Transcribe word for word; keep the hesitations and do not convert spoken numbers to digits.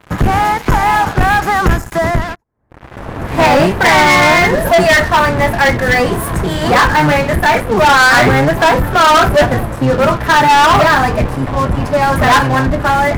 Can't help loving myself. Hey friends, we are calling this our Grace tee. Yeah, I'm wearing the size large. I'm wearing the size small with this cute little cutout. Yeah, like a keyhole details, that yeah. we wanted to call it.